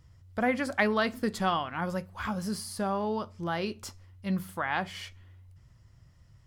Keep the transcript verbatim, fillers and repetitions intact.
But I just, I like the tone. I was like, wow, this is so light and fresh.